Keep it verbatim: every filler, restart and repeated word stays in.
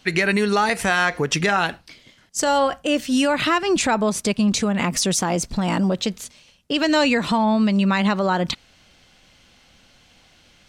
To get a new life hack, what you got? So if you're having trouble sticking to an exercise plan, which it's, even though you're home and you might have a lot of time,